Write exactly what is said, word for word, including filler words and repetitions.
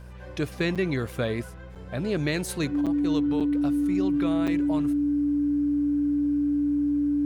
Defending Your Faith, and the immensely popular book A Field Guide on